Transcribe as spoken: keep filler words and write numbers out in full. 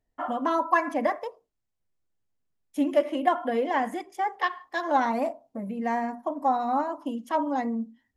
nó bao quanh trái đất ấy. Chính cái khí độc đấy là giết chết các các loài ấy, bởi vì là không có khí trong lành